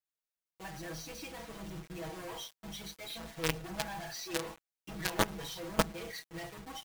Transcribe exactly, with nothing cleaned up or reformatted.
L'exercici de codificadors consisteix a fer una redacció i preguntes sobre un text de tipus